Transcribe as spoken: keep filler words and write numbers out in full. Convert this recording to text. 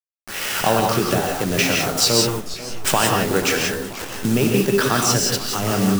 I'll include that in the show notes. So finally, Richard, maybe the concept I am